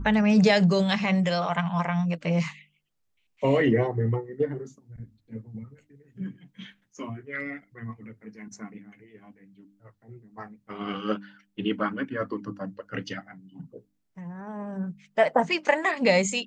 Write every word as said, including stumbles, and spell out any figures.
apa namanya jago ngehandle orang-orang gitu ya. Oh iya, memang ini harus jago banget ini. Soalnya memang udah kerjaan sehari-hari ya, dan juga kan memang eh, ini banget ya tuntutan pekerjaan gitu. Ah, ta- tapi pernah nggak sih